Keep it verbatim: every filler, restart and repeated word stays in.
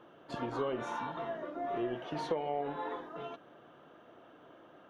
utilisons ici et qui sont